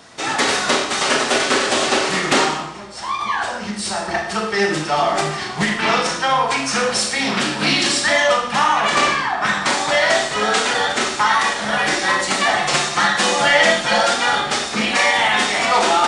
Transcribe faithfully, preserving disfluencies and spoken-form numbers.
Inside, wrapped up in the dark. We closed the door, we took a spin, we just fell apart. Microwave burger, I heard that you like microwave burger.